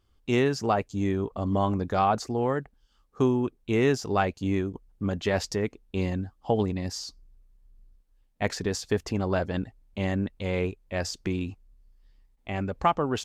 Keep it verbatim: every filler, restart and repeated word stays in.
is like you among the gods, Lord, who is like you, majestic in holiness. Exodus fifteen eleven, N A S B. And the proper response